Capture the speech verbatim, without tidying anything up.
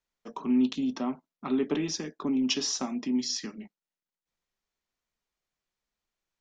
Con Nikita alle prese con incessanti missioni.